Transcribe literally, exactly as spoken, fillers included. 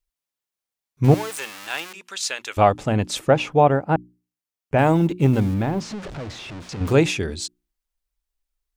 More than ninety percent of our planet's freshwater ice is bound in the massive ice sheets and glaciers.